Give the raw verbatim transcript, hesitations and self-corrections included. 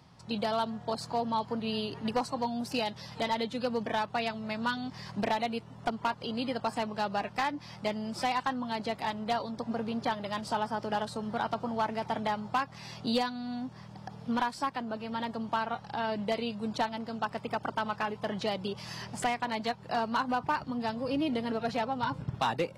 di dalam posko maupun di di posko pengungsian, dan ada juga beberapa yang memang berada di tempat ini, di tempat saya menggambarkan, dan saya akan mengajak Anda untuk berbincang dengan salah satu narasumber ataupun warga terdampak yang merasakan bagaimana gempar uh, dari guncangan gempa ketika pertama kali terjadi. Saya akan ajak, uh, maaf Bapak mengganggu, ini dengan Bapak siapa, maaf? Pak Ade.